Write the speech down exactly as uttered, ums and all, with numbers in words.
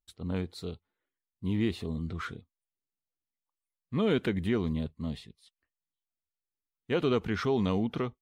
становится невесело на душе. Но это к делу не относится. Я туда пришел на утро,